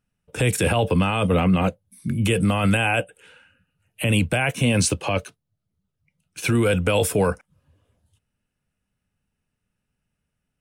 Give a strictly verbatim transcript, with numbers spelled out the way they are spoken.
pick to help him out, but I'm not getting on that. And he backhands the puck through Ed Belfour.